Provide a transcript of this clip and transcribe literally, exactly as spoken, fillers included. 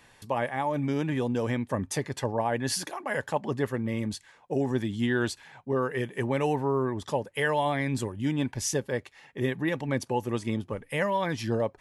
by Alan Moon. You'll know him from Ticket to Ride. This has gone by a couple of different names over the years, where it, it went over, it was called Airlines or Union Pacific. It re-implements both of those games, but Airlines Europe